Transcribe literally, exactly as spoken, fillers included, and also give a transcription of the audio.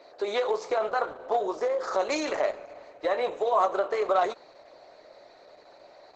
तो ये उसके अंदर बुग़्ज़े खलील है, यानी वो हजरत इब्राहिम